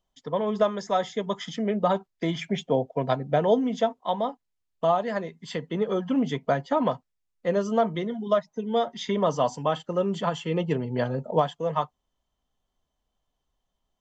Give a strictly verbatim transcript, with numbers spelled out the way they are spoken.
İşte bana o yüzden mesela aşıya bakış açım benim daha değişmişti o konuda. Hani ben olmayacağım ama bari hani şey beni öldürmeyecek belki ama en azından benim bulaştırma şeyim azalsın. Başkalarının şeyine girmeyeyim yani. Başkalarının